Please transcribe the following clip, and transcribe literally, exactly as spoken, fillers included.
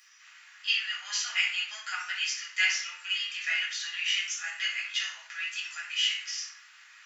It will also enable companies to test locally developed solutions under actual operating conditions.